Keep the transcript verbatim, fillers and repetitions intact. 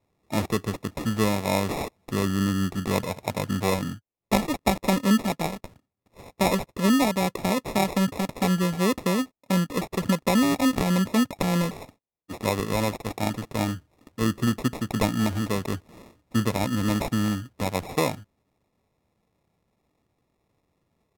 aus der Perspektive heraus derjenigen, die dort auch arbeiten wollen. Was ist das für ein Unterwelt? Er ist Gründer der Crowdsourcing-Plattform Yovote und ist sich mit Benny in einem Punkt einig. Ich glaube, er als der Pakistan, der die Politik sich Gedanken machen sollte, wie beraten wir Menschen darauf vor?